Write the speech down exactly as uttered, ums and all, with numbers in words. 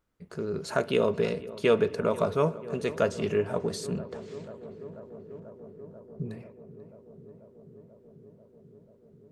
그 사기업에 기업에 들어가서 현재까지 일을 하고 있습니다. 네.